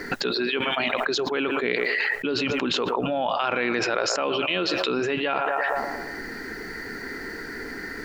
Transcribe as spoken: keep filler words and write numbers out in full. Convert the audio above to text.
Entonces yo me imagino que eso fue lo que los impulsó como a regresar a Estados Unidos. Entonces ella